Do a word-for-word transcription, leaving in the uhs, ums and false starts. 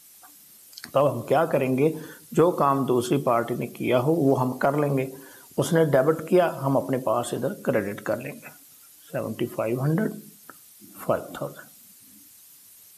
तब हम क्या करेंगे, जो काम दूसरी पार्टी ने किया हो वो हम कर लेंगे। उसने डेबिट किया, हम अपने पास इधर क्रेडिट कर लेंगे। Seventy five hundred five thousand